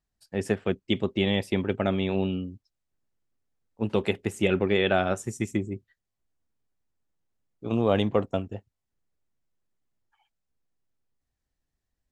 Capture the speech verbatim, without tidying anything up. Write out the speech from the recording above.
Ese fue tipo, tiene siempre para mí un, un toque especial porque era, sí, sí, sí, sí, un lugar importante.